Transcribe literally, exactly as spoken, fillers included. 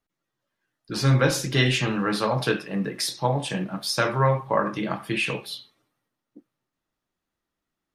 This investigation resulted in the expulsion of several party officials.